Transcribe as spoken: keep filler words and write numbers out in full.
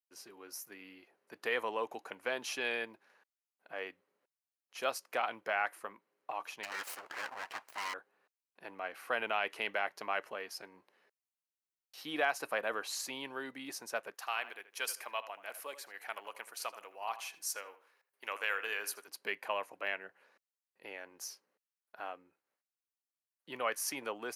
It was the, the day of a local convention. I'd just gotten back from auctioning and my friend and I came back to my place, and he'd asked if I'd ever seen RWBY, since at the time it had just come up on Netflix and we were kind of looking for something to watch. And so, you know, there it is with its big colorful banner. And, um, you know, I'd seen the list